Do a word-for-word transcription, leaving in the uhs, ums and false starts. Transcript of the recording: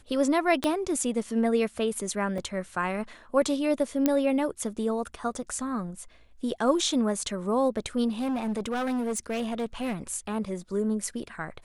He was never again to see the familiar faces round the turf fire, or to hear the familiar notes of the old Celtic songs. The ocean was to roll between him and the dwelling of his grey-headed parents and his blooming sweetheart.